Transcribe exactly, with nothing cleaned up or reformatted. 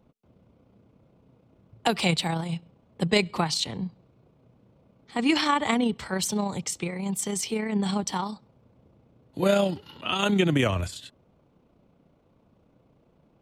Okay, Charlie, the big question. Have you had any personal experiences here in the hotel? Well, I'm gonna be honest.